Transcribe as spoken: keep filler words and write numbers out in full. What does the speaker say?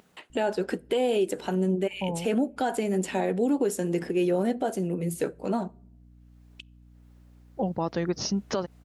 그래가지고 그때 이제 봤는데 어. 제목까지는 잘 모르고 있었는데 그게 연애 빠진 로맨스였구나. 어, 맞아. 이거 진짜